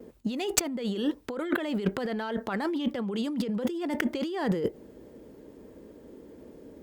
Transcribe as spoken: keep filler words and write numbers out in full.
இணைச்சந்தையில் பொருள்களை விற்பதனால் பணம் ஈட்ட முடியும் என்பது எனக்கு தெரியாது.